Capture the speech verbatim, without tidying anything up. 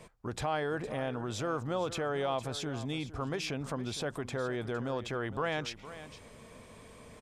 Retired and reserve military officers need permission from the Secretary of their military branch